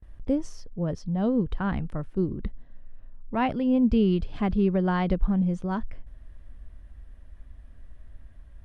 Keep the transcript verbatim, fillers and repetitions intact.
This was no time for food. Rightly indeed had he relied upon his luck.